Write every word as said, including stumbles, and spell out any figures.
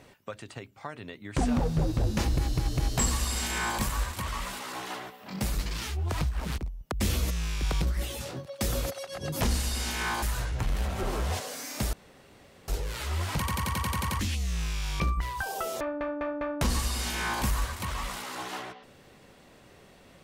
but to take part in it yourself.